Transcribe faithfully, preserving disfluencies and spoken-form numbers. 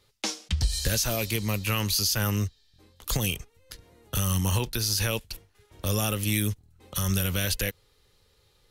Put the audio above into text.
That's how I get my drums to sound clean. Um, I hope this has helped a lot of you um, that have asked that